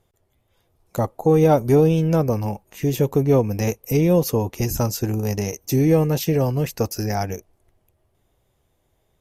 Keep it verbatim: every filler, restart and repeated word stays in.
学校や病院などの給食業務で栄養素を計算する上で重要な資料の一つである。